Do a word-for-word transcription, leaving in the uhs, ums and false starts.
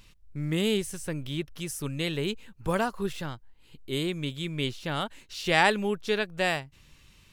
में इस संगीत गी सुनने लेई बड़ा खुश आं। एह् मिगी म्हेशा शैल मूड च रखदा ऐ।